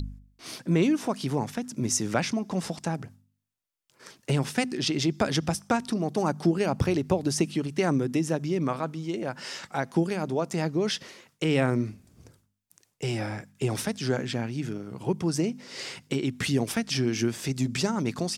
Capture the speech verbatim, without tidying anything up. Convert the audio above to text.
Mais une fois qu'ils voient, en fait, mais c'est vachement confortable. Et en fait, j'ai, j'ai pas, je ne passe pas tout mon temps à courir après les portes de sécurité, à me déshabiller, me rhabiller, à, à courir à droite et à gauche. Et, euh, et, euh, et en fait, je, j'arrive reposé. Et, et puis, en fait, je, je fais du bien à mes consciences.